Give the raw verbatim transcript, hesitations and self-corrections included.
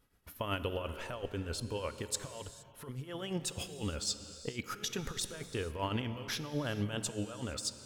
find a lot of help in this book. It's called From Healing to Wholeness, A Christian Perspective on Emotional and Mental Wellness.